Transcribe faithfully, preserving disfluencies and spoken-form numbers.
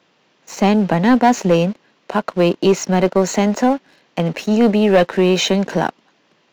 Saint Barnabas Lane Parkway East Medical Centre and P U B Recreation Club